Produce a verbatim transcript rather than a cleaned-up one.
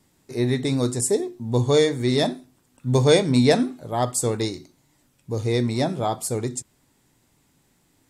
editing వచ్చేసి bohemian bohemian Rhapsody bohemian Rhapsody